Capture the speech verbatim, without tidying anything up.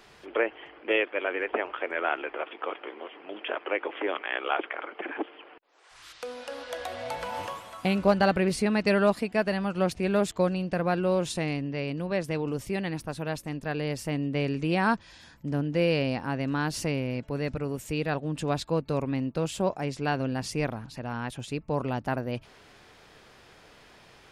Siempre desde la Dirección General de Tráfico pedimos mucha precaución en las carreteras. En cuanto a la previsión meteorológica, tenemos los cielos con intervalos de nubes de evolución en estas horas centrales del día, donde además se eh, puede producir algún chubasco tormentoso aislado en la sierra. Será, eso sí, por la tarde.